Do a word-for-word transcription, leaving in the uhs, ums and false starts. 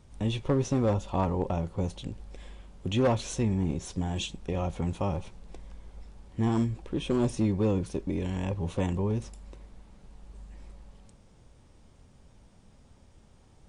And you're probably thinking about hard, I have a question. Would you like to see me smash the iPhone five? Now, I'm pretty sure most of you will, except you know, Apple fanboys.